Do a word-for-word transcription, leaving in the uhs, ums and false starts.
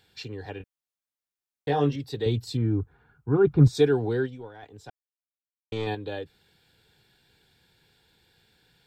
you're headed. I challenge you today to really consider where you are at inside and uh,